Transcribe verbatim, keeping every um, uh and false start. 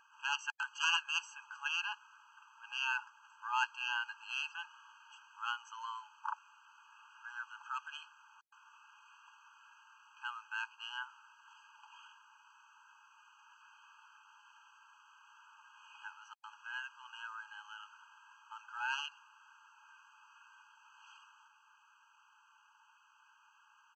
They sort of jetted this and cleared it. We're now right down at the easement, which runs along the rear of the property. Coming back now. That was on vertical, now we're in a little on grade.